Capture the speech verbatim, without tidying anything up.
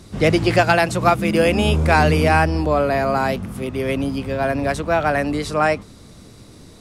Jadi jika kalian suka video ini, kalian boleh like video ini. Jika kalian gak suka, kalian dislike.